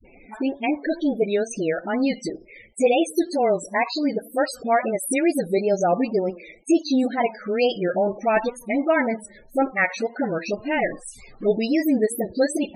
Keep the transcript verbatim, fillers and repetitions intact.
and cooking videos here on YouTube. Today's tutorial is actually the first part in a series of videos I'll be doing teaching you how to create your own projects and garments from actual commercial patterns. We'll be using the Simplicity